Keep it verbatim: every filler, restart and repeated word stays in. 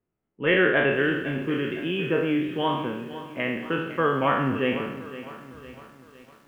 Later editors included E. W. Swanson and Christopher Martin Jenkins.